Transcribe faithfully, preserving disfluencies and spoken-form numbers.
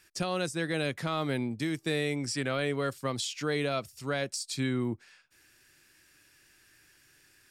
telling us they're going to come and do things, you know, anywhere from straight up threats to